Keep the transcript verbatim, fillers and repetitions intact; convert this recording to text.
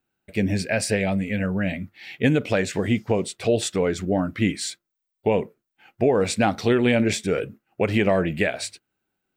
in his essay on the inner ring, in the place where he quotes Tolstoy's War and Peace. Quote, Boris now clearly understood what he had already guessed.